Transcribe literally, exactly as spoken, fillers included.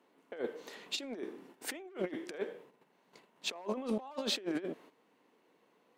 Evet. Şimdi finger grip'te çaldığımız bazı şeyleri